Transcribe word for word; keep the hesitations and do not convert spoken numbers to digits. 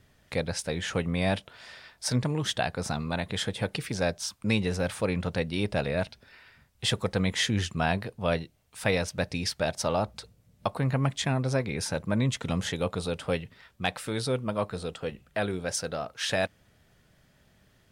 kérdezte is, hogy miért. Szerintem lusták az emberek, és hogyha kifizetsz négyezer forintot egy ételért, és akkor te még süsd meg, vagy fejezd be tíz perc alatt, akkor inkább megcsinálod az egészet, mert nincs különbség a között, hogy megfőzöd, meg a között, hogy előveszed a ser